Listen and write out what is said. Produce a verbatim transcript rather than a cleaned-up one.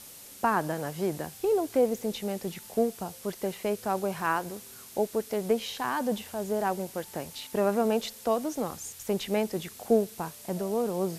culpada na vida? Quem não teve sentimento de culpa por ter feito algo errado ou por ter deixado de fazer algo importante? Provavelmente todos nós. O sentimento de culpa é doloroso.